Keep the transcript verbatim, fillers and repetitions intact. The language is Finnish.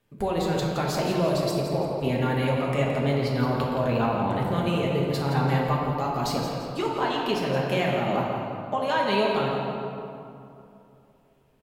puolisonsa kanssa iloisesti poppien aina joka kerta meni sinne autokorjaamoon, että no niin, että nyt me saadaan meidän paku takaisin. Ja joka ikisellä kerralla oli aina jotain